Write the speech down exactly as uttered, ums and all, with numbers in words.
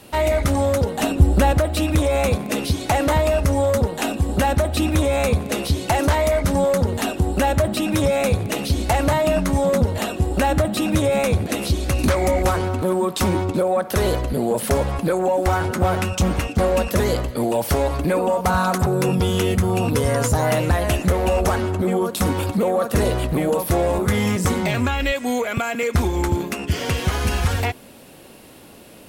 My baby, am I a woo? My baby, am I a woo? My baby, am I a woo? My baby, no one, no two, no three, no four, no one, one, two, no three, no four, no babu, me, no, yes, I like no one, no two, no three, no four, easy. Am I a woo? Am I a woo?